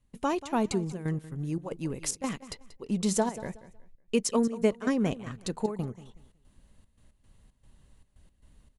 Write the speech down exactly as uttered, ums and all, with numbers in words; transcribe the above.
If I try to learn from you what you expect, what you desire, it's only that I may act accordingly.